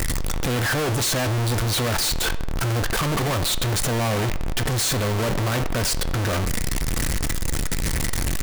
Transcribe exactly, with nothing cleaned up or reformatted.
They had heard the sad news of his arrest, and had come at once to Mister Lowry to consider what might best be done.